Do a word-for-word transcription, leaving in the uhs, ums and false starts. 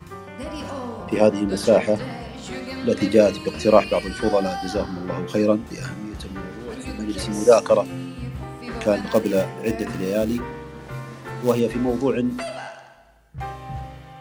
في هذه المساحة التي جاءت باقتراح بعض الفضلاء جزاهم الله خيرا بأهمية الموضوع في مجلس مذاكرة كان قبل عدة ليالي، وهي في موضوع